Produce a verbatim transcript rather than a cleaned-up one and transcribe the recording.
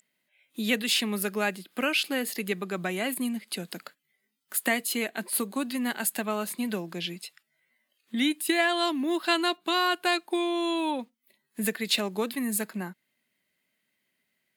едущему загладить прошлое среди богобоязненных теток. Кстати, отцу Годвина оставалось недолго жить. «Летела муха на патоку!» — закричал Годвин из окна.